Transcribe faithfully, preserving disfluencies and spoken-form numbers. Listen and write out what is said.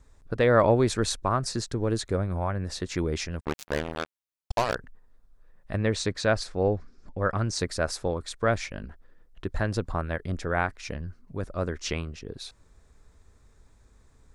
but they are always responses to what is going on in the situation of which they are part, and their successful or unsuccessful expression depends upon their interaction with other changes.